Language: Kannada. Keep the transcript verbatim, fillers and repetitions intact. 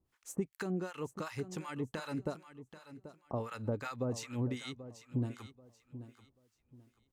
ಸಿಕ್ಕಂಗ ರೊಕ್ಕ ಹೆಚ್ಚು ಮಾಡಿಟ್ಟಾರಂತ. ಅವರ ದಗಾಬಾಜಿ ನೋಡಿ ನಂಗ